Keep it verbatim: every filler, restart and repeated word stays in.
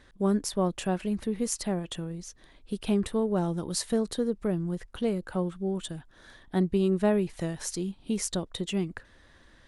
Once, while travelling through his territories, he came to a well that was filled to the brim with clear cold water, and being very thirsty, he stopped to drink.